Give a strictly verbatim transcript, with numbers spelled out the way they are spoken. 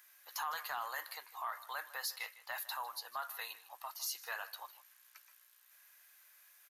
Metallica, Linkin Park, Limp Bizkit, Deftones et Mudvayne ont participé à la tournée.